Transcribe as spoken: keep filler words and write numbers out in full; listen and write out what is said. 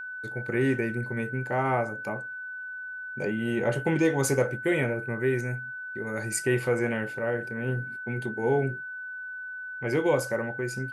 Eu comprei, daí vim comer aqui em casa, tal. Daí, acho que eu comentei com você da picanha da última vez, né? Eu arrisquei fazer na air fryer também, ficou muito bom. Mas eu gosto, cara, é uma coisa assim